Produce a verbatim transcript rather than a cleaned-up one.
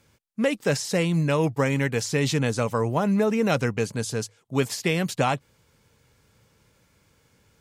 Make the same no-brainer decision as over one million other businesses with Stamps dot com.